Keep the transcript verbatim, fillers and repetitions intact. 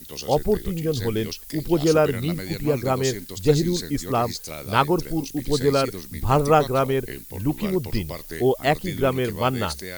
অপর তিনজন হলেন উপজেলার নীলকুটিয়া গ্রামের জহিরুল ইসলাম, নাগরপুর উপজেলার ভাররা গ্রামের লুকিমউদ্দিন ও একই গ্রামের মান্নান।